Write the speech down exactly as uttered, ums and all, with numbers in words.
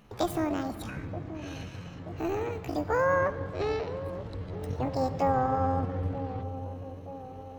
에소나이저. 아, 그리고 음, 여기 또